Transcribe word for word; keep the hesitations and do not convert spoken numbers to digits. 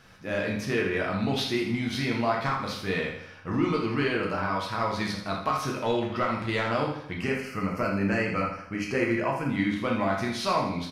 uh, interior and musty museum-like atmosphere. A room at the rear of the house houses a battered old grand piano, a gift from a friendly neighbour, which David often used when writing songs.